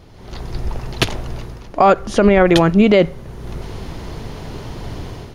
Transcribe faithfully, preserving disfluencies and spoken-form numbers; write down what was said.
Oh, somebody already won. You did.